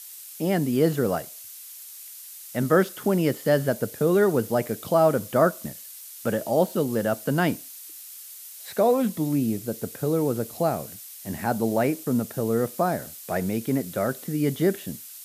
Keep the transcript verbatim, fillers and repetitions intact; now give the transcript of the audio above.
and the Israelites. In verse twenty it says that the pillar was like a cloud of darkness, but it also lit up the night. Scholars believe that the pillar was a cloud and had the light from the pillar of fire by making it dark to the Egyptians,